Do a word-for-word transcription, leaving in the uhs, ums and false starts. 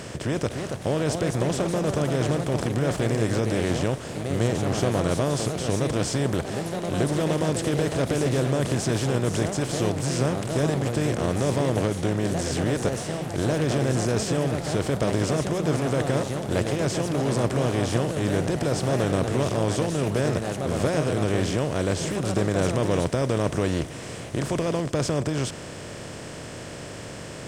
On respecte non seulement notre engagement de contribuer à freiner l'exode des régions, mais nous sommes en avance sur notre cible. Le gouvernement du Québec rappelle également qu'il s'agit d'un objectif sur dix ans qui a débuté en novembre deux mille dix-huit. La régionalisation se fait par des emplois devenus vacants, la création de nouveaux emplois en région et le déplacement d'un emploi en zone urbaine vers une région à la suite du déménagement volontaire de l'employé. Il faudra donc patienter jusqu'à